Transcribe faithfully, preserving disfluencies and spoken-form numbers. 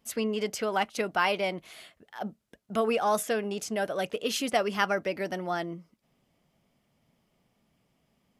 So we needed to elect Joe Biden, uh, but we also need to know that like the issues that we have are bigger than one